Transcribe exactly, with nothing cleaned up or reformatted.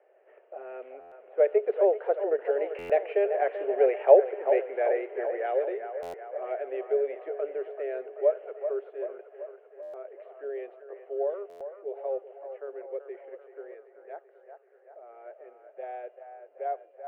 Um, so I think this whole customer journey connection actually will really help in making that a, a reality, uh, and the ability to understand what a person uh, experienced before will help determine what they should experience next, uh, and that that